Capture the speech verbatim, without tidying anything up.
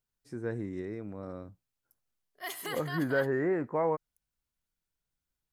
X R E, uma. Uma X R E, qual?